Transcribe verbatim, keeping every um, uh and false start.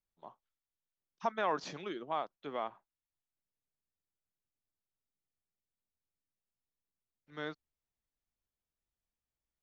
嘛。他们要是情侣的话，对吧？没